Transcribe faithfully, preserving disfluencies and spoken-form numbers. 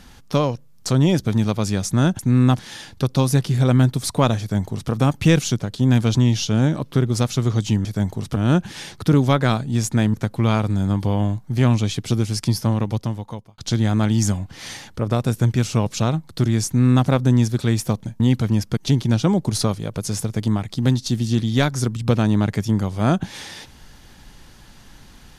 To, co nie jest pewnie dla was jasne, to to, z jakich elementów składa się ten kurs, prawda? Pierwszy taki, najważniejszy, od którego zawsze wychodzimy, ten kurs, który, uwaga, jest najspektakularny, no bo wiąże się przede wszystkim z tą robotą w okopach, czyli analizą, prawda? To jest ten pierwszy obszar, który jest naprawdę niezwykle istotny. Mniej pewnie dzięki naszemu kursowi A P C Strategii Marki będziecie wiedzieli, jak zrobić badanie marketingowe,